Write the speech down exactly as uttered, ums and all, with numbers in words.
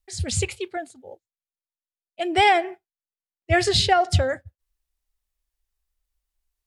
for sixty principals. And then there's a shelter